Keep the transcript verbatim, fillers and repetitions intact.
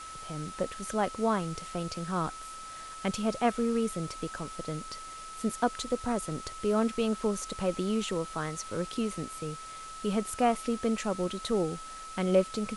him that was like wine to fainting hearts, and he had every reason to be confident, since up to the present, beyond being forced to pay the usual fines for recusancy, he had scarcely been troubled at all, and lived in